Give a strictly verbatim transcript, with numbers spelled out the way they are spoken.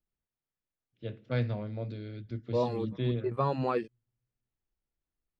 Il y a pas énormément de de Bon, au niveau des possibilités. vins, moi,